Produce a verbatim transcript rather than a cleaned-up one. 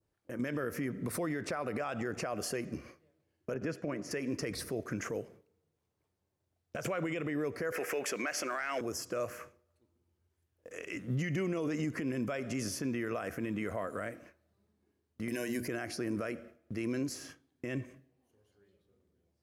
Remember, if you before you're a child of God, you're a child of Satan. But at this point, Satan takes full control. That's why we got to be real careful, folks, of messing around with stuff. You do know that you can invite Jesus into your life and into your heart, right? Do you know you can actually invite demons in?